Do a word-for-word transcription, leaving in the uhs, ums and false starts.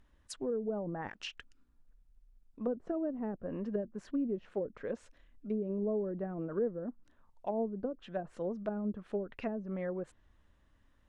were well matched. But so it happened that the Swedish fortress, being lower down the river, all the Dutch vessels bound to Fort Casimir with